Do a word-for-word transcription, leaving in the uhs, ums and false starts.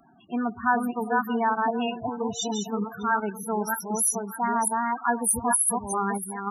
In the post-Bolivia, I had evolution from car exhaust was so bad I was hospitalized.